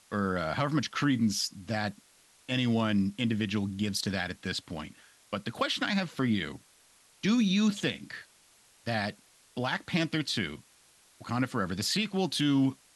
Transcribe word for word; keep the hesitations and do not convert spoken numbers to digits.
or uh, however much credence that any one individual gives to that at this point. But the question I have for you, do you think that Black Panther two, Wakanda Forever, the sequel to